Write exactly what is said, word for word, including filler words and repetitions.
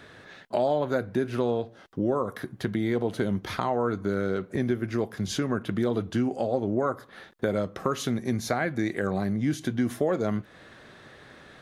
all of that digital work to be able to empower the individual consumer to be able to do all the work that a person inside the airline used to do for them.